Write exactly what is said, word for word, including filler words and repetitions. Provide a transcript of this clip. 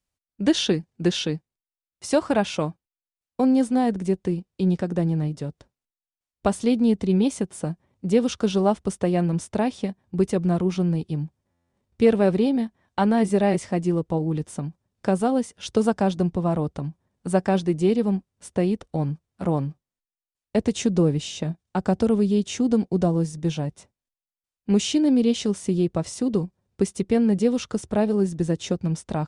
Дыши, дыши. Все хорошо. Он не знает, где ты, и никогда не найдет. Последние три месяца девушка жила в постоянном страхе быть обнаруженной им. Первое время она, озираясь, ходила по улицам. Казалось, что за каждым поворотом, за каждым деревом стоит он, Рон. Это чудовище, от которого ей чудом удалось сбежать. Мужчина мерещился ей повсюду, постепенно девушка справилась с безотчетным страхом.